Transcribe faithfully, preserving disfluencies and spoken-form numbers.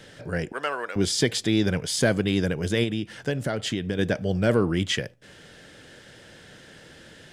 Right. Remember when it was sixty, then it was seventy, then it was eighty. Then Fauci admitted that we'll never reach it.